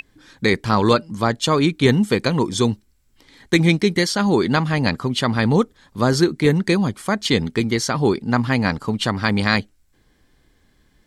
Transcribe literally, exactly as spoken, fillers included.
để thảo luận và cho ý kiến về các nội dung tình hình kinh tế xã hội năm hai nghìn không trăm hai mươi mốt và dự kiến kế hoạch phát triển kinh tế xã hội năm hai nghìn không trăm hai mươi hai.